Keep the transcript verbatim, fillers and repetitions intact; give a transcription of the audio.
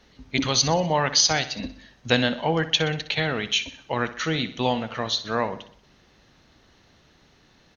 It was no more exciting than an overturned carriage or a tree blown across the road.